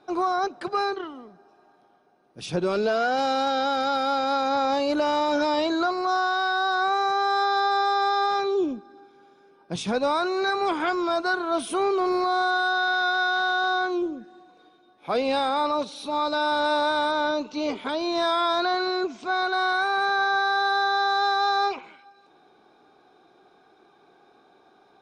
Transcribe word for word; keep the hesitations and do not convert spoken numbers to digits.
الله أكبر أشهد أن لا إله إلا الله أشهد أن محمدًا رسول الله حي على الصلاة حي على الفلاح